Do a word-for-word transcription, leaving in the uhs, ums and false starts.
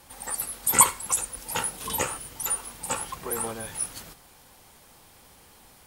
Spray my eye.